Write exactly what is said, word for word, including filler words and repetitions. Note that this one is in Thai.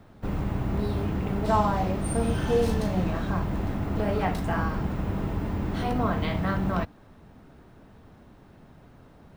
มีริ้วรอยเพิ่มขึ้นอะไรอย่างเงี้ยค่ะเลยอยากจะให้หมอแนะนำหน่อย